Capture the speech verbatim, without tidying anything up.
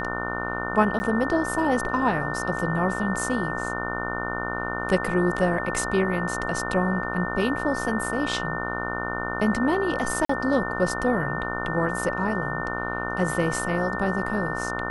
one of the middle-sized isles of the northern seas. The crew there experienced a strong and painful sensation, and many a sad look was turned towards the island as they sailed by the coast.